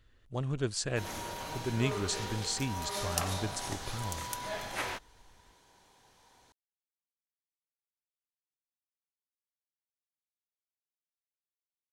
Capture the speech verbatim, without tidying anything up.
One would have said that the negress had been seized by an invincible power.